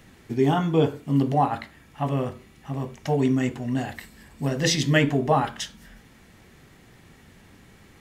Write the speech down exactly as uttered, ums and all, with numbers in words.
The amber and the black have a have a fully maple neck, where this is maple backed.